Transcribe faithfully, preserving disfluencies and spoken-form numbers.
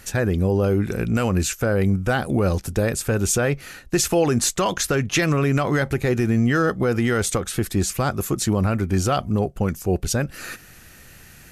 heading, although no one is faring that well today, it's fair to say. This fall in stocks, though generally not replicated in Europe, where the Euro Stoxx fifty is flat, the F T S E one hundred is up zero point four percent.